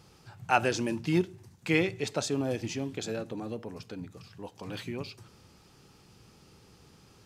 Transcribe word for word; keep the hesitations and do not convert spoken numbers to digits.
a desmentir que esta sea una decisión que se haya tomado por los técnicos. Los colegios